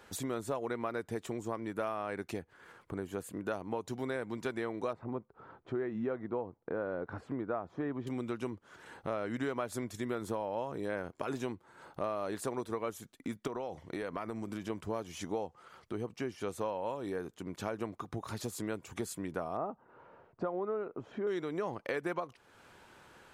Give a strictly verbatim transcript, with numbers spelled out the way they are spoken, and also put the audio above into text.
웃으면서 오랜만에 대청소합니다. 이렇게 보내주셨습니다. 뭐 두 분의 문자 내용과 한번 저의 이야기도 예, 같습니다. 수해 입으신 분들 좀 어, 위로의 말씀 드리면서 예, 빨리 좀 어, 일상으로 들어갈 수 있도록 예, 많은 분들이 좀 도와주시고 또 협조해 주셔서 예, 좀 잘 좀 극복하셨으면 좋겠습니다. 자, 오늘 수요일은요 에데박